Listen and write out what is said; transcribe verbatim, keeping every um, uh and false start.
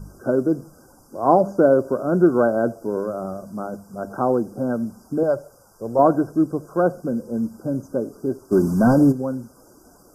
COVID. Also, for undergrad, for uh, my, my colleague Pam Smith, the largest group of freshmen in Penn State history, ninety-one